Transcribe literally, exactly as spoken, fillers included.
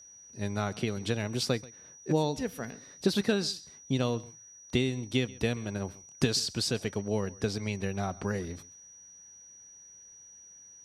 and not Caitlyn Jenner. I'm just like, it's well, different. Just because, you know, they didn't give them an, a, this specific award doesn't mean they're not brave.